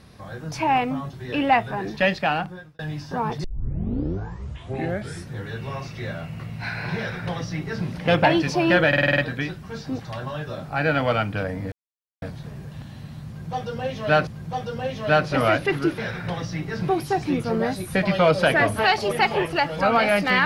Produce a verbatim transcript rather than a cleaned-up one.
ten, eleven. Change scanner. Right. Yes. Period last year. Here, the policy isn't go back to go back to be. Christmas time either. I don't know what I'm doing here. That's that's all right. fifty-four seconds on this. fifty-four seconds. So thirty seconds left on this now.